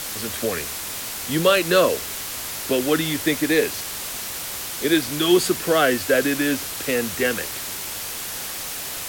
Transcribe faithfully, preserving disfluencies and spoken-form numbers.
is a twenty. You might know, but what do you think it is? It is no surprise that it is pandemic.